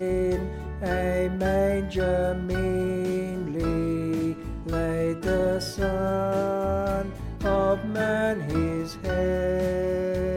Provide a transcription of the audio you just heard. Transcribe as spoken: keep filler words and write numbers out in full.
In a manger meanly laid the Son of Man his head.